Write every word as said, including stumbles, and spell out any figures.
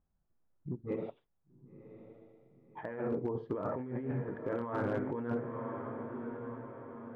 ماشي. حلو، بص بقى كوميدي هنتكلم عن أيقونة